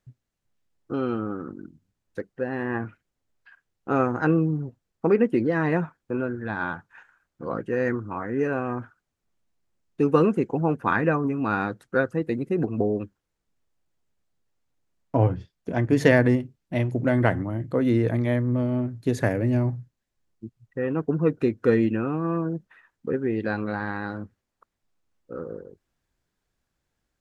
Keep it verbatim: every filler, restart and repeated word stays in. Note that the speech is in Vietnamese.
Ừm, Thực ra ờ, anh không biết nói chuyện với ai á, cho nên là gọi cho em hỏi ờ, tư vấn thì cũng không phải đâu, nhưng mà thực ra thấy tự nhiên thấy buồn buồn. Ôi, anh cứ share đi, em cũng đang rảnh mà, có gì anh em ờ, chia sẻ với nhau. Thế nó cũng hơi kỳ kỳ nữa, bởi vì rằng là ờ,